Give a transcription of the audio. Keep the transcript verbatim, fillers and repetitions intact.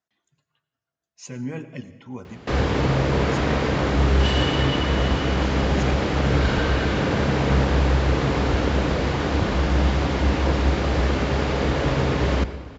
Samuel Alito a déposé une